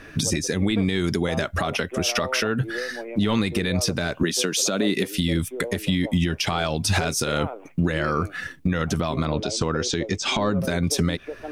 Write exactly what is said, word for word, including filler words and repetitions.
disease. And we knew the way that project was structured, you only get into that research study if you've if you your child has a rare neurodevelopmental disorder. So it's hard then to make